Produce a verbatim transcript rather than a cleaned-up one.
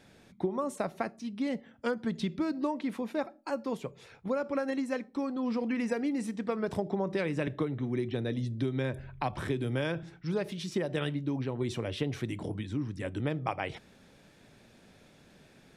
commence à fatiguer un petit peu, donc il faut faire attention. Voilà pour l'analyse Alcon aujourd'hui les amis, n'hésitez pas à me mettre en commentaire les Alcon que vous voulez que j'analyse demain, après-demain. Je vous affiche ici la dernière vidéo que j'ai envoyée sur la chaîne, je fais des gros bisous, je vous dis à demain, bye bye.